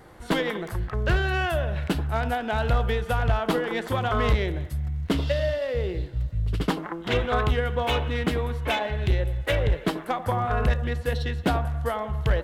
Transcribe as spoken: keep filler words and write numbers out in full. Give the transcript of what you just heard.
Swing, uh, and then I love is all I bring. It's what I mean. Hey, you not hear about the new style yet. Hey, come on, let me say she stop from fret.